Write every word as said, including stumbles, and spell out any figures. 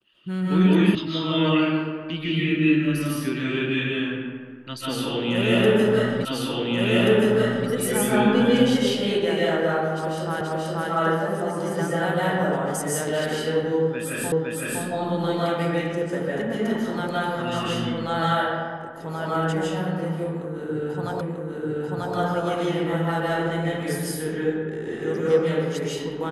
Hı hı. Oyun tam olarak bir günde nasıl görüldüğünü, nasıl olduğunu yani, Evet. Bir, nasıl olduğunu yani bir de senden bir de işte şey geldi aklıma işte bunlar başka tarihte falan gizemler de var. Mesela işte bu ve son, son bulunan Göbekli Tepe değil mi? Tapınaklar işte bunlar konar demişler de yok e, konak e, konaklama yeri mi hala ne bir sürü e, yorum yapılmıştı. Kurban